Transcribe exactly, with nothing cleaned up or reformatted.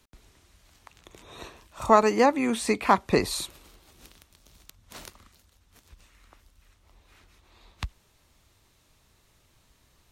Chwaraea fiwsig hapus.